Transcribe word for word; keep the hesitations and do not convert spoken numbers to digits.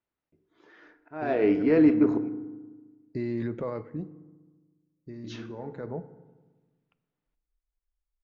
Ah, et il y a les bureaux. Et le parapluie? Et le grand caban?